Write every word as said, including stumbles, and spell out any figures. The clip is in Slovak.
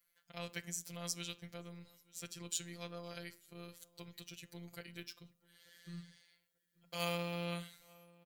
Ale pekne si to nazveš a tým pádom sa ti lepšie vyhľadáva aj v, v tomto, čo ti ponúka IDčko. Hmm. A